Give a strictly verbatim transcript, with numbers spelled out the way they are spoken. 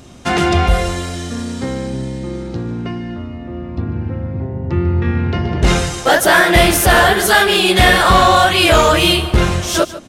وطن ای سرزمین آریایی